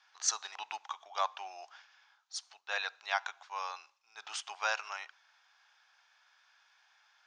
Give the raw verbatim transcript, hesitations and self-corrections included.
съдени до дупка, когато споделят някаква недостоверна